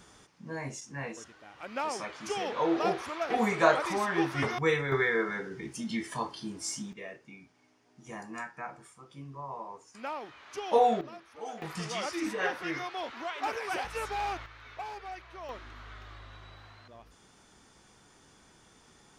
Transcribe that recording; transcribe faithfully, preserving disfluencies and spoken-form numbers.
Nice, nice. And now, just like he said. Oh, oh, oh, he got cornered. Wait, wait, wait, wait, wait, wait, wait. Did you fucking see that, dude? He got knocked out the fucking balls. No. Oh, oh, did you see that, dude? Right in the face. Oh my god.